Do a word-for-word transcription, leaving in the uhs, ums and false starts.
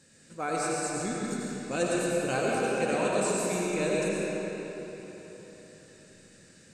Weise zurück, weil der Verbraucher gerade so viel Geld